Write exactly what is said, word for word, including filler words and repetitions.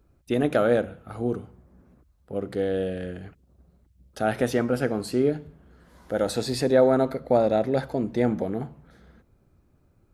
Tiene que haber, a juro. Porque sabes que siempre se consigue. Pero eso sí sería bueno que cuadrarlo es con tiempo, ¿no?